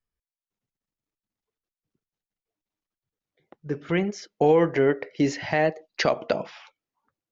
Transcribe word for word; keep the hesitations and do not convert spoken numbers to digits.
The prince ordered his head chopped off.